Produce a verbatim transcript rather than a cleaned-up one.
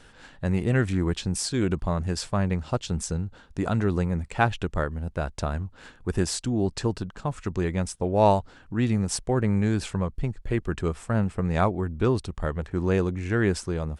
and the interview which ensued upon his finding Hutchinson, the underling in the cash department at that time, with his stool tilted comfortably against the wall, reading the sporting news from a pink paper to a friend from the outward bills department who lay luxuriously on the